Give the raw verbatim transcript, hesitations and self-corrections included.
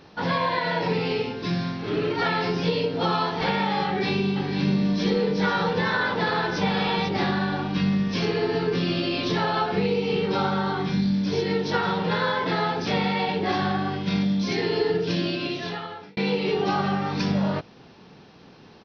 Harry， 一般经过 Harry， 去找那个钱呢，去地球里我，去找那个钱呢，去地球里我。